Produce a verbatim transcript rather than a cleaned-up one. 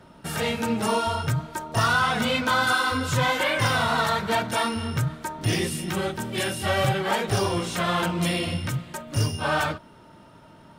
सिंधो पाहि मां शरणागतं विस्मृत्य सर्वदोषान् मे कृपा